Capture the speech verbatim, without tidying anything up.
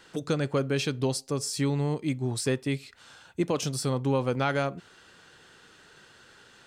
пукане, което беше доста силно и го усетих и почна да се надува веднага.